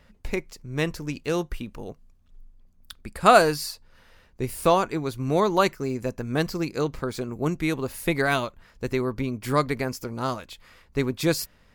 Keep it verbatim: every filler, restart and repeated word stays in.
picked mentally ill people because they thought it was more likely that the mentally ill person wouldn't be able to figure out that they were being drugged against their knowledge. They would just